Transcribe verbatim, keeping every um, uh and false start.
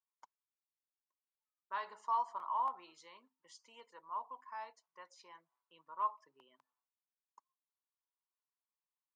By gefal fan ôfwizing bestiet de mooglikheid dertsjin yn berop te gean.